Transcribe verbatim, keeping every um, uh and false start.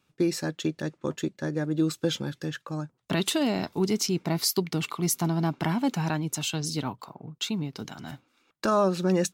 písať, čítať, počítať a byť úspešné v tej škole. Prečo je u detí pre vstup do školy stanovená práve tá hranica šesť rokov? Čím je to dané? To sme